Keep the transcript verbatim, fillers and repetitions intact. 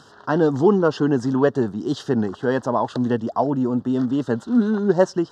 Eine wunderschöne Silhouette, wie ich finde. Ich höre jetzt aber auch schon wieder die Audi- und B M W-Fans. Äh, hässlich.